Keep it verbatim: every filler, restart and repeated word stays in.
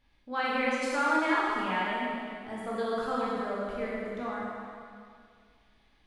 Why, here's to growing up, he added, as the little colored girl appeared at the door.